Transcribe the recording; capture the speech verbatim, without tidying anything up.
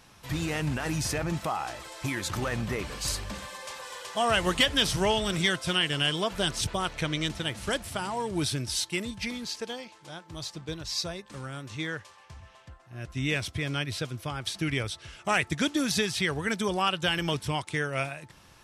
P N ninety-seven point five. Here's Glenn Davis. All right, we're getting this rolling here tonight, and I love that spot coming in tonight. Fred Fowler was in skinny jeans today. That must have been a sight around here at the E S P N ninety-seven point five studios. All right, the good news is here, we're going to do a lot of Dynamo talk here. Uh,